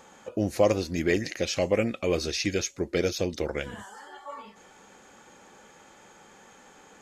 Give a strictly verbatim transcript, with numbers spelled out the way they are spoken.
Un fort desnivell que s'obren a les eixides properes al torrent.